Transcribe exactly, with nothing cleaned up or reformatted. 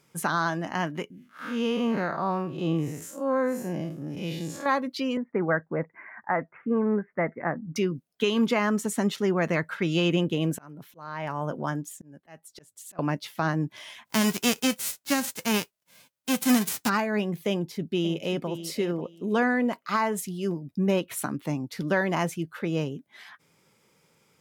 on uh, the strategies. They work with uh, teams that uh, do game jams, essentially, where they're creating games on the fly all at once. And that's just so much fun. And it, it's just a, it's an inspiring thing to be to able be to able. learn as you make something, to learn as you create.